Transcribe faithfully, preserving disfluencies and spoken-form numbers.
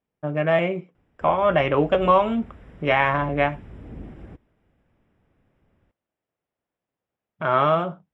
Ở đây có đầy đủ các món gà gà. Ờ.